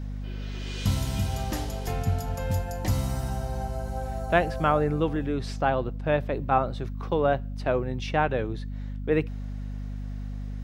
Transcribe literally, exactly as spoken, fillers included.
Thanks Marilyn, lovely loose style, the perfect balance of colour, tone and shadows. Really